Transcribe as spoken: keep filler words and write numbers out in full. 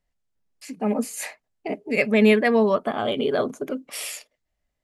Estamos, eh, venir de Bogotá a venir a nosotros.